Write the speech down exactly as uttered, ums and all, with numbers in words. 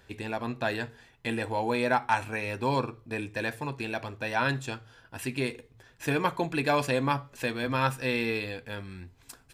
y tiene la pantalla. El de Huawei era alrededor del teléfono, tiene la pantalla ancha. Así que se ve más complicado, se ve más, se ve más eh, um,